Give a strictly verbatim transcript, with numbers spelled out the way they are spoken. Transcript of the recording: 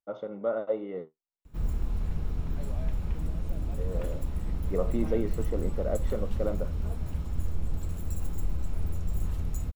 عشان بقى ي- ايوه يعني كل مثلا ماده يبقى فيه زي بتتعامل. سوشيال انتراكشن والكلام ده.